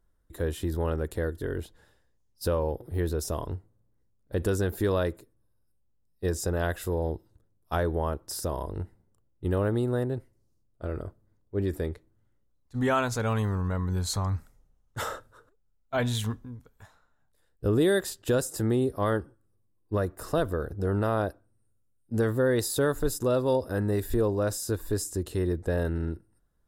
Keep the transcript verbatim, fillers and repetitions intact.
because she's one of the characters. So here's a song. It doesn't feel like it's an actual I want song. You know what I mean, Landon? I don't know. What do you think? To be honest, I don't even remember this song. I just... The lyrics, just to me, aren't, like, clever. They're not... They're very surface level, and they feel less sophisticated than